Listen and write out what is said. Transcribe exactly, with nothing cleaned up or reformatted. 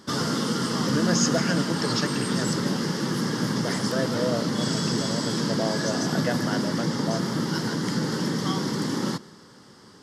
انما السباحه انا كنت بشكل فيها زمان، كنت بحبها اللي هو مره كده مره كده بقعد اجمع العمال في بعض.